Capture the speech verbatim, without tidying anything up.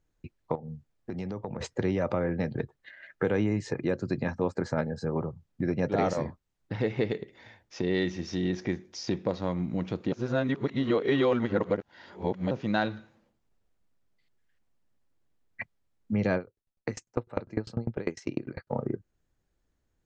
con, teniendo como estrella a Pavel Nedved. Pero ahí se- ya tú tenías dos, tres años seguro. Yo tenía trece. Claro. Sí, sí, sí, es que sí pasó mucho tiempo. Entonces, Andy, y yo, y yo, el mejor, pero o al final, Mira, estos partidos son impredecibles, como digo.